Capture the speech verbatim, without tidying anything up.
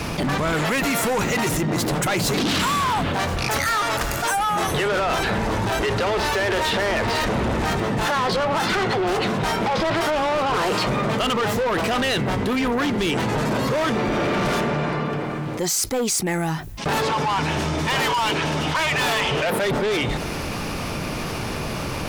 We're ready for anything, Mister Tracy. Give it up. You don't stand a chance. Roger, what's happening? Is everything all right? Thunderbird four, come in. Do you read me? Gordon? The Space Mirror. Someone, anyone, Mayday! F A P.